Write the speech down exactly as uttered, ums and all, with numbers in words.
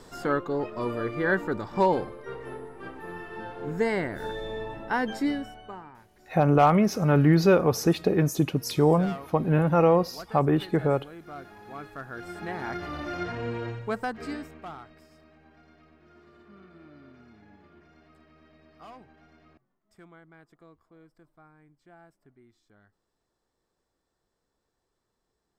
circle over here for the hole. There, a juice box. Herrn Lamis Analyse aus Sicht der Institution von innen heraus habe ich gehört. With a juice box. Hmm. Oh, two more magical clues to find just to be sure.